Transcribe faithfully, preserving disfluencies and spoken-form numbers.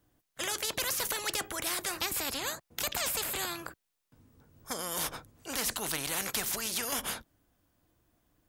Lo vi, pero se fue muy apurado. ¿En serio? ¿Qué tal si Frank? Oh, ¿descubrirán que fui yo?